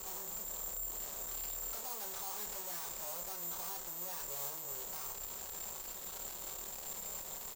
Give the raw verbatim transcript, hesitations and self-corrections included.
ก็ตอนนั้นเขาอาจจะอยากเพราะว่าตอนนั้นเขาอาจจะไม่อยากแล้วหรือเปล่า